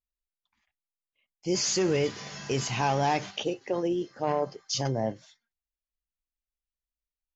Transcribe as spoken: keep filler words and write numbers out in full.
This suet is halakhically called chelev.